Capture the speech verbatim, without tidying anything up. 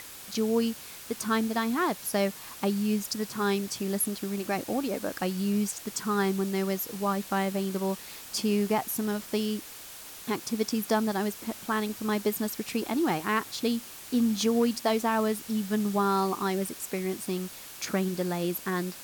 enjoy the time that I had. So I used the time to listen to a really great audiobook. I used the time when there was Wi-Fi available to get some of the activities done that I was p- planning for my business retreat anyway. I actually enjoyed those hours even while I was experiencing train delays and